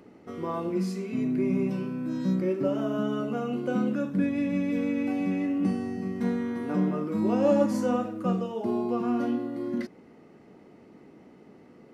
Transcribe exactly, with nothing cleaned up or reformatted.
Mang isipin, kailangang tanggapin ng maluwag sa kalooban.